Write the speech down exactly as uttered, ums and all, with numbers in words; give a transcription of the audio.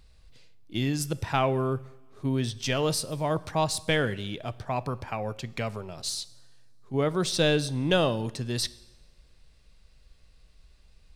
Is the power who is jealous of our prosperity a proper power to govern us? Whoever says no to this